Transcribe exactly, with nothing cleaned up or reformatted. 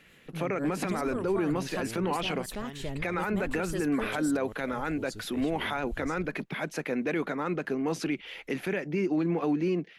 اتفرج مثلا على الدوري المصري ألفين وعشرة، كان عندك غزل المحله وكان عندك سموحه وكان عندك اتحاد سكندري وكان عندك المصري، الفرق دي والمقاولين